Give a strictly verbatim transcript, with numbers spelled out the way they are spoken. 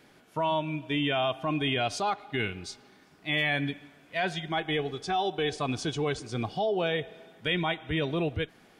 from the, uh, from the uh, sock goons. And as you might be able to tell based on the situations in the hallway, they might be a little bit